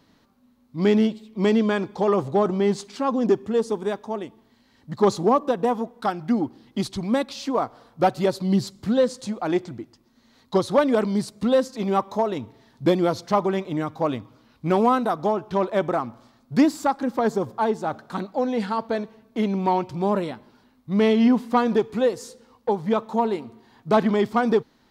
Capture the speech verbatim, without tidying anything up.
Many, many men called of God may struggle in the place of their calling. Because what the devil can do is to make sure that he has misplaced you a little bit. Because when you are misplaced in your calling, then you are struggling in your calling. No wonder God told Abraham, this sacrifice of Isaac can only happen in Mount Moriah. May you find the place of your calling, that you may find the